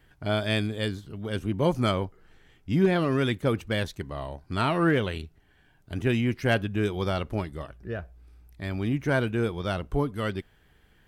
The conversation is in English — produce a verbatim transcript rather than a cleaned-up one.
Uh, and as as we both know, you haven't really coached basketball, not really, until you tried to do it without a point guard. Yeah. And when you try to do it without a point guard,